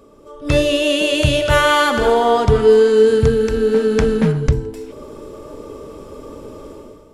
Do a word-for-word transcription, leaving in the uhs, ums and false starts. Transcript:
見守る